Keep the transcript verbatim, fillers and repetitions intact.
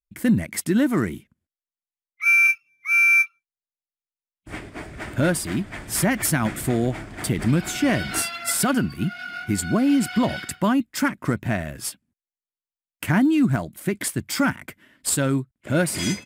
Take the next delivery. Percy sets out for Tidmouth Sheds. Suddenly, his way is blocked by track repairs. Can you help fix the track so Percy